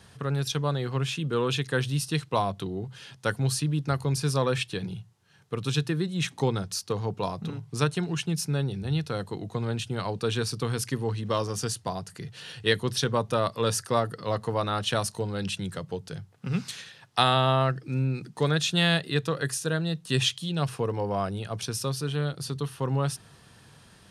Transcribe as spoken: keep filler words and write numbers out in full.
Pro ně třeba nejhorší bylo, že každý z těch plátů tak musí být na konci zaleštěný. Protože ty vidíš konec toho plátu. Hmm. Zatím už nic není. Není to jako u konvenčního auta, že se to hezky ohýbá zase zpátky. Jako třeba ta lesklá lakovaná část konvenční kapoty. Hmm. A m, konečně je to extrémně těžký na formování a představ se, že se to formuje